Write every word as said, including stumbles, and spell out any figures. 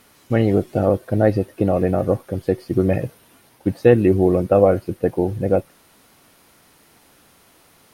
Mõnikord tahavad ka naised kinolinal rohkem seksi kui mehed, kuid sel juhul on tavaliselt tegu negat-